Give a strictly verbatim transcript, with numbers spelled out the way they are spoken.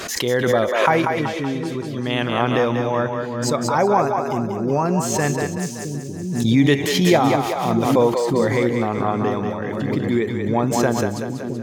scared about height issues with your man Rondale Moore. So I want in one sentence you to tee off on the folks who are hating on Rondale Moore. If you could do it in one sentence.